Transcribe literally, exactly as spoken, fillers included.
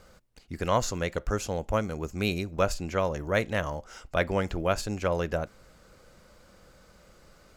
You can also make a personal appointment with me, Weston Jolly, right now by going to weston jolly dot com.